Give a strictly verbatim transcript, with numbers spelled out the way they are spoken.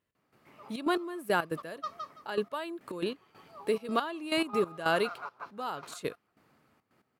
یِمَن منٛز زِیٛادٕ تر الپائن کُلۍ تہٕ ہمالیائی دیودارٕک باغ چھِ۔